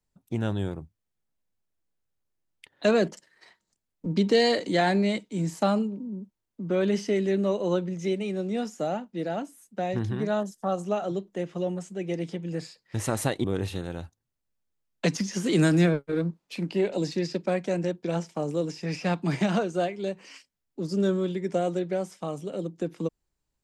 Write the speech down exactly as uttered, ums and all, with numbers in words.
inanıyorum. Evet. Bir de yani insan böyle şeylerin ol- olabileceğine inanıyorsa biraz Hı belki hı. biraz fazla alıp depolaması da gerekebilir. Mesela sen böyle şeylere. Açıkçası inanıyorum. Çünkü alışveriş yaparken de hep biraz fazla alışveriş yapmaya özellikle uzun ömürlü gıdaları biraz fazla alıp depolamayı